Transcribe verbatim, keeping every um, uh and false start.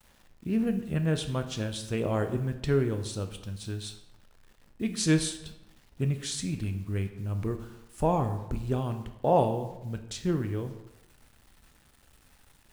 even inasmuch as they are immaterial substances, exist in exceeding great number, far beyond all material